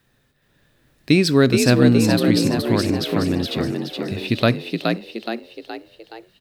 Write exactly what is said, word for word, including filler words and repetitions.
These were the These seven, were the seven recent recordings from Ministry. If you'd like, if you'd like, if you'd like, if you'd like, if you'd like.